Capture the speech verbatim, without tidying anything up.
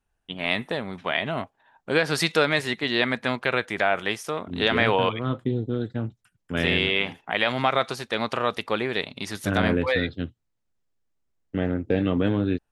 Mi gente, muy bueno. Oiga, Sosito, déjeme decir que yo ya me tengo que retirar, ¿listo? Yo ya me Ya tan voy. rápido todo ya. Bueno, Sí, ahí le damos más rato si tengo otro ratico libre. Y si usted también dale, puede. socio. Bueno, entonces nos vemos.